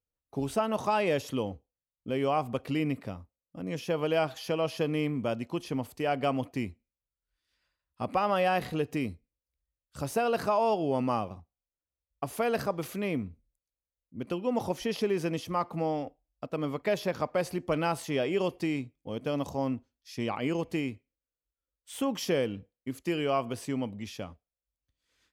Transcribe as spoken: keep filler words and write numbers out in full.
כורסה נוחה יש לו, ליואב בקליניקה. אני יושב עליה שלוש שנים בעדיקות שמפתיעה גם אותי. הפעם היה החלטי. חסר לך אור, הוא אמר. אפל לך בפנים. בתרגום החופשי שלי זה נשמע כמו, אתה מבקש שיחפש לי פנס שיעיר אותי, או יותר נכון, שיעיר אותי. סוג של, הפתיר יואב בסיום הפגישה.